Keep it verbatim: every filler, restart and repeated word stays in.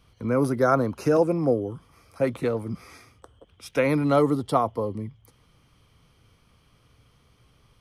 And there was a guy named Kelvin Moore. Hey, Kelvin. Standing over the top of me.